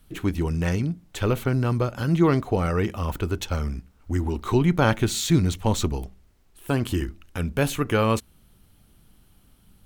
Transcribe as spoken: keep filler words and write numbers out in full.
with your name, telephone number and your inquiry after the tone. We will call you back as soon as possible. Thank you, and best regards.